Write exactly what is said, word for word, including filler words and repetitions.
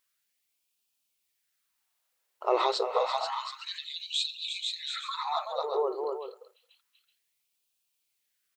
على حسب على حسب هو